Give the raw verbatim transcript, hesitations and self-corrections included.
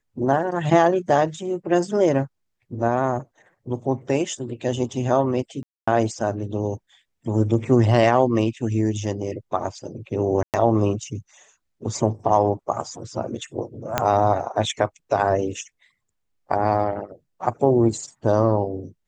na realidade brasileira, na, no contexto de que a gente realmente traz, sabe, do, do, do que o- realmente o Rio de Janeiro passa, do que o, realmente o São Paulo passa, sabe, tipo, a, as capitais, a, a poluição,